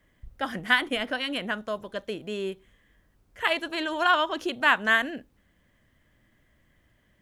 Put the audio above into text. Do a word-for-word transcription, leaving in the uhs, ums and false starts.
ก่อนหน้านี้เขายังเห็นทำตัวปกติดีใครจะไปรู้เราว่าเขาคิดแบบนั้น